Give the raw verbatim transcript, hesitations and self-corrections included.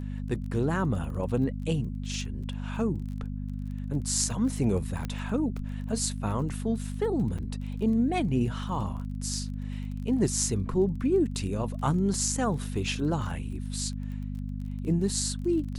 the glamour of an ancient hope, and something of that hope has found fulfillment in many hearts, in the simple beauty of unselfish lives, in the sweet